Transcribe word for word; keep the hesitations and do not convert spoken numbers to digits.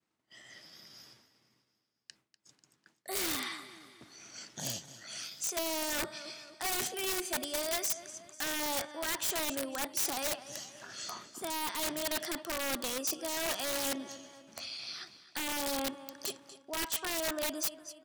So, uh, for your videos, uh, well, actually a new website that I made a couple of days ago, and uh, watch my latest